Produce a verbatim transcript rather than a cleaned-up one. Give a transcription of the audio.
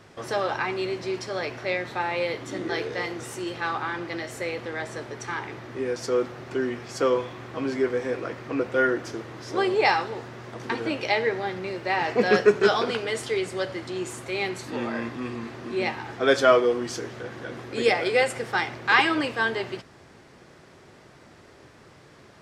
So I needed you to like clarify it to like then see how I'm gonna say it the rest of the time. Yeah, so three. So I'm just giving a hint, like I'm the third too. So. Well, yeah. Well, I think everyone knew that. The the only mystery is what the G stands for. Mm-hmm, mm-hmm. Yeah. I'll let y'all go research that. Yeah, you guys could find it. I only found it because